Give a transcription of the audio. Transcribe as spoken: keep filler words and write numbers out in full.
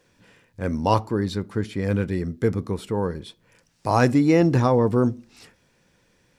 and mockeries of Christianity and biblical stories. By the end, however,